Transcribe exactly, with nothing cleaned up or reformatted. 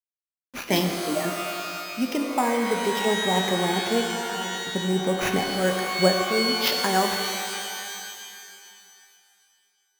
Thank you. You can find the Digital Black Atlantic on the New Books Network webpage. I also